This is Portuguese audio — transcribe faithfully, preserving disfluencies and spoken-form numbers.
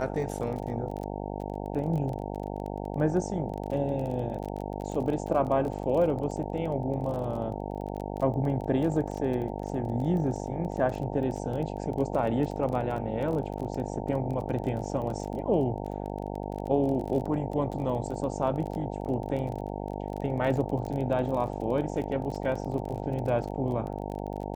atenção, entendeu? Entendi. Mas assim, é... sobre esse trabalho fora, você tem alguma alguma empresa que você, que você visa, assim, que você acha interessante, que você gostaria de trabalhar nela? Tipo, você, você tem alguma pretensão assim, ou, ou, ou por enquanto não? Você só sabe que, tipo, tem, tem mais oportunidade lá fora e você quer buscar essas oportunidades por lá?